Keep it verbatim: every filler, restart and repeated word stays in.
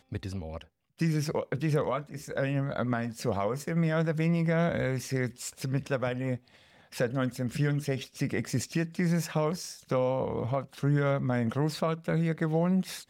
mit diesem Ort? Dieses, dieser Ort ist äh, mein Zuhause, mehr oder weniger. Es ist jetzt mittlerweile seit neunzehnhundertvierundsechzig existiert dieses Haus. Da hat früher mein Großvater hier gewohnt.